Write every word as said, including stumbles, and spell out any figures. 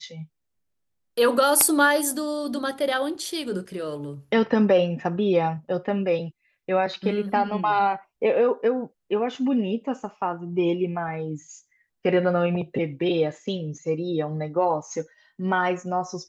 Eu gosto mais do, do material antigo do Criolo. Eu também, sabia? Eu também. Eu acho que ele tá Uhum. numa. Eu, eu, eu, eu acho bonito essa fase dele, mas querendo ou não, M P B, assim, seria um negócio. Mas nossos